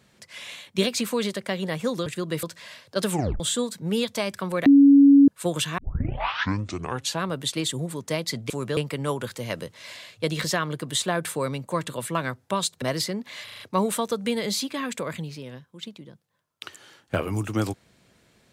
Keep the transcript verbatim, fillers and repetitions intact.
Directievoorzitter Carina Hilders wil bijvoorbeeld dat er voor een consult meer tijd kan worden. Volgens haar kunt een arts samen beslissen hoeveel tijd ze voorbeeldenken nodig te hebben. Ja, die gezamenlijke besluitvorming, korter of langer, past bij medicine. Maar hoe valt dat binnen een ziekenhuis te organiseren? Hoe ziet u dat? Ja, we moeten met elkaar